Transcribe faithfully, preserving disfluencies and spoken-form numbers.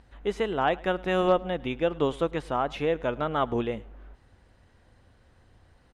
इसे लाइक करते हुए अपने दीगर दोस्तों के साथ शेयर करना ना भूलें।